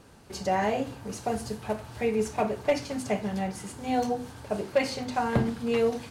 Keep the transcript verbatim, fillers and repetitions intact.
Today, response to pub previous public questions taken on notice is nil. Public question time, nil.